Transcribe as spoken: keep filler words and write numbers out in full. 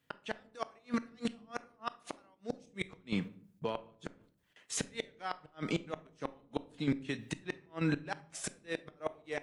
کم داریم رنگ آن را هم فراموش میکنیم. با سری قبل هم این را به شما گفتیم که دلمان لک زده برای